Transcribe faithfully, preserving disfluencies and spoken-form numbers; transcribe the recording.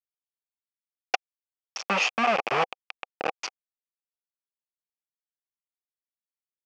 Смешно, да?